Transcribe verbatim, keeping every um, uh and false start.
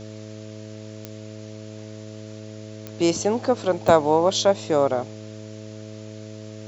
песенка фронтового шофера